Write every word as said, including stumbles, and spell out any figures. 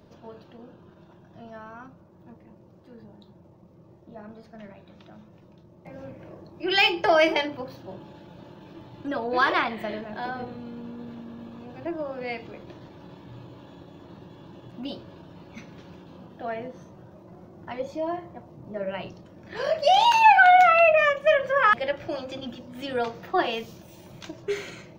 fourth two. Yeah. Okay. Choose one. Yeah, I'm just gonna write it down. I don't know. You like toys and books, book. No, one answer. You have to um, I'm gonna go with B. Toys. Are you sure? Yep. You're right. Yay! You're right answer. I'm gonna point and you get zero points.